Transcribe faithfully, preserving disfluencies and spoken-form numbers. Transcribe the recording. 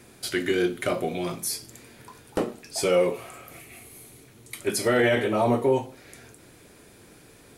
just a good couple months. So it's very economical.